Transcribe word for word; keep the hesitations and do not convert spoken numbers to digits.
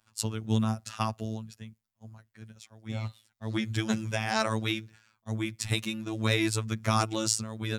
so that it will not topple. And you think, oh my goodness, are we yeah. are we doing that? Are we are we taking the ways of the godless? And are we